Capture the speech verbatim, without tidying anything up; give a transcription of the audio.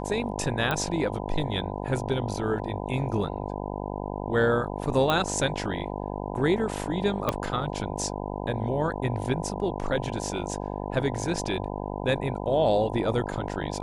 same tenacity of opinion has been observed in England, where, for the last century, greater freedom of conscience and more invincible prejudices have existed than in all the other countries